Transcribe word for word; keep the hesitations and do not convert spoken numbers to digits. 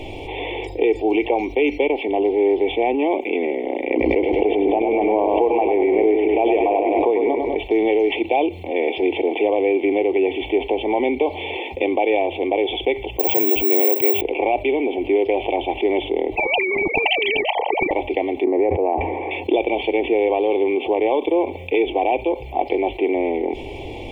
eh, publica un paper a finales de, de ese año eh, presentando una nueva forma de dinero digital llamada Bitcoin, ¿no? Este dinero digital eh, se diferenciaba del dinero que ya existía hasta ese momento en varias en varios aspectos. Por ejemplo, es un dinero que es rápido, en el sentido de que las transacciones eh, prácticamente inmediata la, la transferencia de valor de un usuario a otro, es barato, apenas tiene